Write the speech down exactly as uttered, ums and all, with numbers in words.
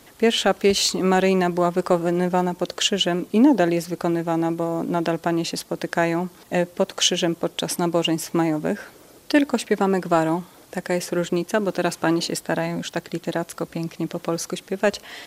Pierwsza pieśń maryjna była wykonywana pod krzyżem i nadal jest wykonywana, bo nadal panie się spotykają pod krzyżem podczas nabożeństw majowych. Tylko śpiewamy gwarą. Taka jest różnica, bo teraz panie się starają już tak literacko, pięknie po polsku śpiewać.